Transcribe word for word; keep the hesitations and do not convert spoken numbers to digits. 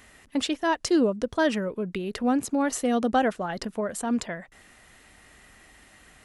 And she thought, too, of the pleasure it would be to once more sail the Butterfly to Fort Sumter.